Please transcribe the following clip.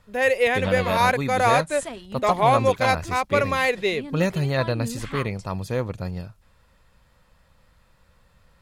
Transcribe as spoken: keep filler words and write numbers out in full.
धरि एहन व्यवहार करत तो हम ओकरा थापर मार देब. Melihat hanya ada nasi sepiring, tamu saya bertanya.